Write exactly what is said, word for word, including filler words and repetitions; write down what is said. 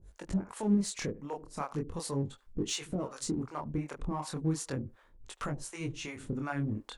The tactful Miss Tripp looked sadly puzzled, but she felt that it would not be the part of wisdom to press the issue for the moment.